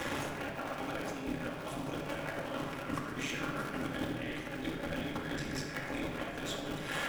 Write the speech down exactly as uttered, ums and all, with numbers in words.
I'm pretty sure I'm going to make a new thing where it's exactly like this one.